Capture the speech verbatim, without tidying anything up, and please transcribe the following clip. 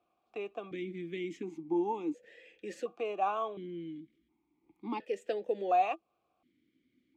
ter também vivências boas e superar um, uma questão como é,